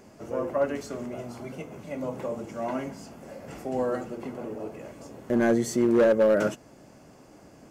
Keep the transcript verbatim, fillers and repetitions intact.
For a project, so it means we came up with all the drawings for the people to look at. And as you see, we have our